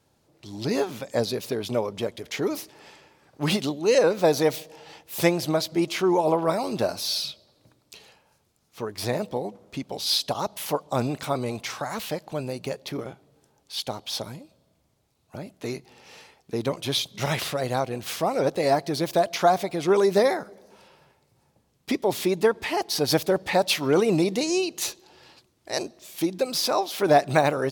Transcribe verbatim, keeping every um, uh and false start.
live as if there's no objective truth. We live as if things must be true all around us. For example, people stop for oncoming traffic when they get to a stop sign, right? They, they don't just drive right out in front of it. They act as if that traffic is really there. People feed their pets as if their pets really need to eat, and feed themselves for that matter.